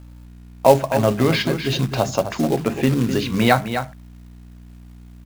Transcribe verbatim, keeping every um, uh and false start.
Auf einer durchschnittlichen Tastatur befinden sich mehr